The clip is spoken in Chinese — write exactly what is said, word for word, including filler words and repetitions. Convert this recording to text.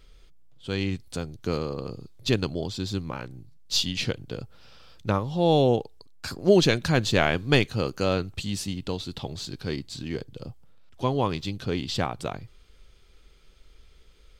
所以整个建的模式是蛮齐全的。然后目前看起来 Mac 跟 P C 都是同时可以支援的，官网已经可以下载。